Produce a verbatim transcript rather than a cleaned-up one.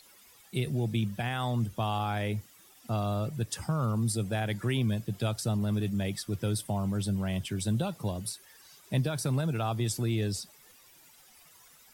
it will be bound by uh, the terms of that agreement that Ducks Unlimited makes with those farmers and ranchers and duck clubs. And Ducks Unlimited obviously is